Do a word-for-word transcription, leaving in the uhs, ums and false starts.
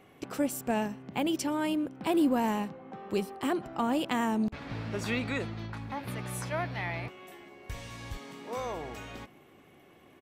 Crisper, anytime, anywhere, with Amp I Am. That's really good. That's extraordinary. Whoa.